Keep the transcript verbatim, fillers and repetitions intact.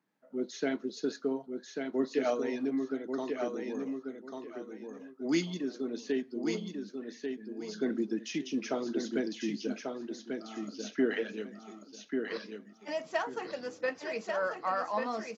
with San Francisco, with San Francisco, L A, and then we're going to conquer L A, and then we're going to conquer the world. Weed is going to save the weed is going to save the weed. It's going to be the Cheech and Chong dispensaries, Cheech and Chong dispensaries, spearhead everything, spearhead everything. And it sounds like the dispensaries are are almost